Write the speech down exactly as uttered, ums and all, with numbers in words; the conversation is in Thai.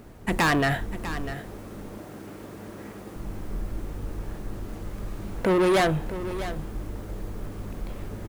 อาการนะอาการนะรู้หรือยังรู้หรือยัง